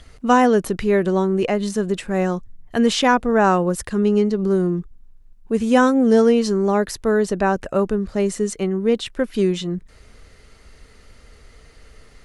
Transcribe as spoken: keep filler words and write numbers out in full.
Violets appeared along the edges of the trail, and the chaparral was coming into bloom, with young lilies and larkspurs about the open places in rich profusion.